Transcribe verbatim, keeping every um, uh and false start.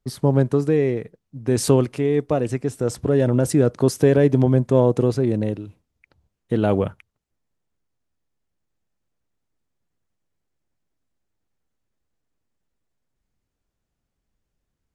Los momentos de, de sol que parece que estás por allá en una ciudad costera y de un momento a otro se viene el, el agua.